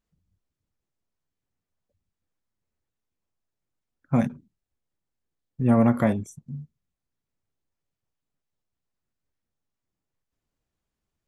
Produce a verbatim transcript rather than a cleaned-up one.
はい。柔らかいです。